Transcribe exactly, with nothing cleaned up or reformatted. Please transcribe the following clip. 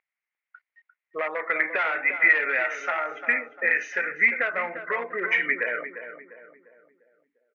La località di Pieve a Salti è servita da un proprio cimitero.